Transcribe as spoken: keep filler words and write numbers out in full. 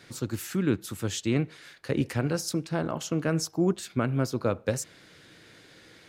unsere Gefühle zu verstehen. K I kann das zum Teil auch schon ganz gut, manchmal sogar besser.